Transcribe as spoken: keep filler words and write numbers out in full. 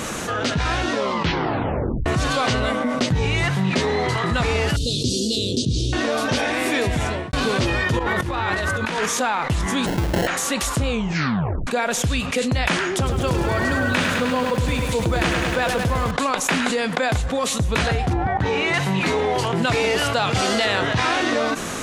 Street sixteen, got a sweet connect. Tongues over, new leaves, no longer beef for rap. Rather burn blunts, need to invest, forces relate. If you wanna nothing will stop me now.